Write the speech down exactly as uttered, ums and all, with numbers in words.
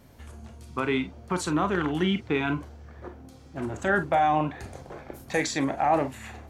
but he puts another leap in, and the third bound takes him out of